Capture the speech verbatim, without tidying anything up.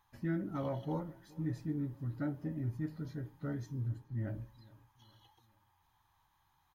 La tracción a vapor sigue siendo importante en ciertos sectores industriales.